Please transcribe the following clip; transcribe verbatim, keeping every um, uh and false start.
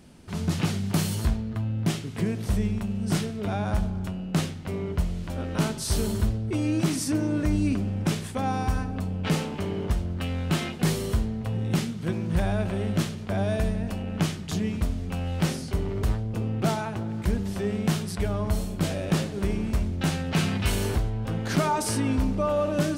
Good things in life are not so easily defined. You've been having bad dreams about good things gone badly, crossing borders.